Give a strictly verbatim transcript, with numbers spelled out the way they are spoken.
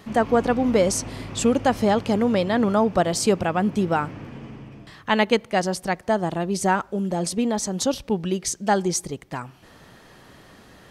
de quatre bombers surt a fer el que anomenen una operació preventiva. En aquest cas es tracta de revisar un dels vint ascensors públics del districte.